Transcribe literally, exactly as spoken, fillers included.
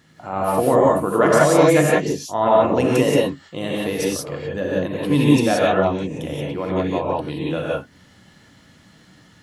uh, forum for direct selling executives on LinkedIn and Facebook. The, and the community is better on LinkedIn. If you want to get involved in the community, the